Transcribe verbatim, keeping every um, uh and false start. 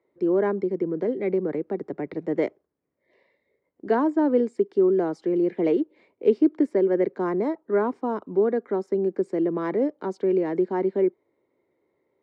ஓராம் தேதி முதல் நடைமுறைப்படுத்தப்பட்டிருந்தது. காசாவில் சிக்கியுள்ள ஆஸ்திரேலியர்களை எகிப்து செல்வதற்கான ராஃபா போர்டர் கிராசிங்குக்கு செல்லுமாறு ஆஸ்திரேலிய அதிகாரிகள்